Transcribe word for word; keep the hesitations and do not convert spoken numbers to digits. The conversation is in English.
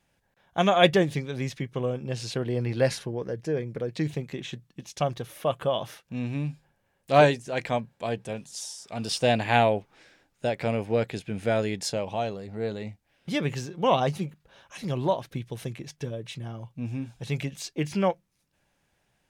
And I don't think that these people are necessarily any less for what they're doing, but I do think it should. It's time to fuck off. Mm-hmm. I I can't. I don't understand how that kind of work has been valued so highly. Really. Yeah, because well, I think I think a lot of people think it's dirge now. Mm-hmm. I think it's it's not.